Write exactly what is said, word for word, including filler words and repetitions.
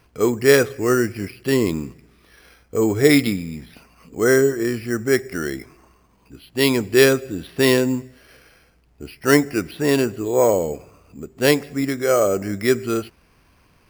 O death, where is your sting? O Hades, where is your victory? The sting of death is sin. The strength of sin is the law. But thanks be to God who gives us